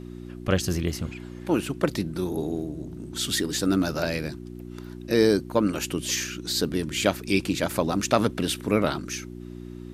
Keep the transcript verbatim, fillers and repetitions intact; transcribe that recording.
para estas eleições? Pois, o Partido Socialista na Madeira, como nós todos sabemos, já, e aqui já falámos, estava preso por arames.